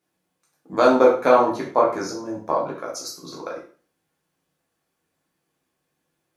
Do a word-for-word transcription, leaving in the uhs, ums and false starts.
Wember County Park is the main public access to the lake.